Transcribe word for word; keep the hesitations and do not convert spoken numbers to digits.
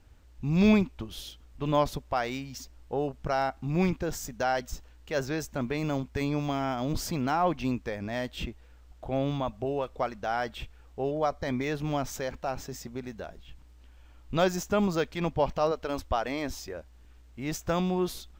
muitos do nosso país ou para muitas cidades que às vezes também não tem uma, um sinal de internet com uma boa qualidade ou até mesmo uma certa acessibilidade. Nós estamos aqui no Portal da Transparência e estamos